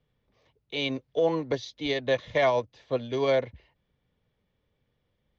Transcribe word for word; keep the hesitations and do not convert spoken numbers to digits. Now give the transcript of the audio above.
en onbesteede geld verloor